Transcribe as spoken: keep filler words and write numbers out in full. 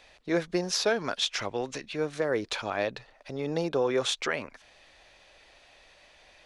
You have been so much troubled that you are very tired, and you need all your strength.